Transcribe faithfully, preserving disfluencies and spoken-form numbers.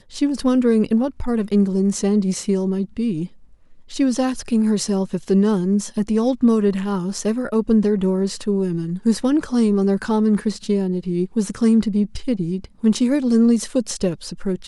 She was wondering in what part of England Sandy Seal might be. She was asking herself if the nuns at the old moated house ever opened their doors to women, whose one claim on their common Christianity was the claim to be pitied, when she heard Linley's footsteps approaching.